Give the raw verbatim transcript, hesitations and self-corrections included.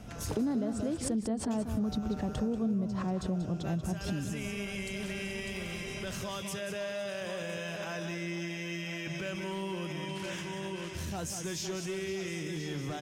Unerlässlich sind deshalb Multiplikatoren mit Haltung und Empathie. خسته شدی